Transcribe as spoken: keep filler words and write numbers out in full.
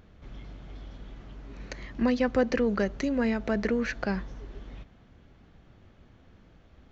моя подруга ты моя подружка